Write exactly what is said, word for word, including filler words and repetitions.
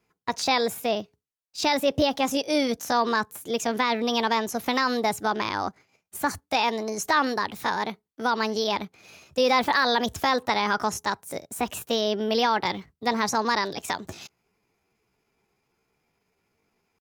att Chelsea Chelsea pekas ju ut som att liksom värvningen av Enzo Fernandes var med och satte en ny standard för vad man ger. Det är ju därför alla mittfältare har kostat sextio miljarder den här sommaren liksom.